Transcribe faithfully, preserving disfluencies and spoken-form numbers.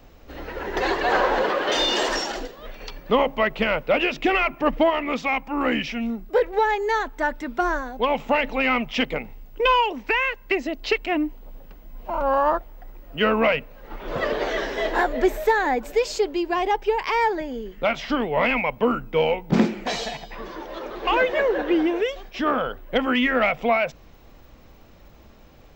Nope, I can't. I just cannot perform this operation. But why not, Doctor Bob? Well, frankly, I'm chicken. No, that is a chicken. Uh, you're right. Uh, besides, this should be right up your alley. That's true. I am a bird dog. Are you really? Sure. Every year I fly